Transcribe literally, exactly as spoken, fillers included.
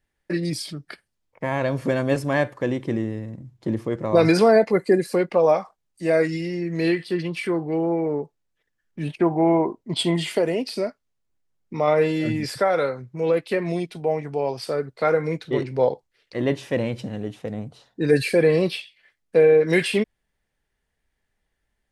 Isso. Caramba, foi na mesma época ali que ele, que ele foi pra Na lá. mesma época que ele foi pra lá. E aí meio que a gente jogou. A gente jogou em times diferentes, né? Mas, Uhum. cara, o moleque é muito bom de bola, sabe? O cara é muito bom de E- bola. Ele é diferente, né? Ele é diferente. Ele é diferente. É, meu time